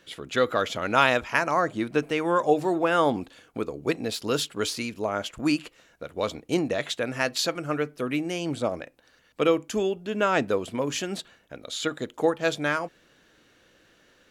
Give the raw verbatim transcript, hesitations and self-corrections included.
For Dzhokhar Tsarnaev had argued that they were overwhelmed with a witness list received last week that wasn't indexed and had seven hundred thirty names on it. But O'Toole denied those motions, and the circuit court has now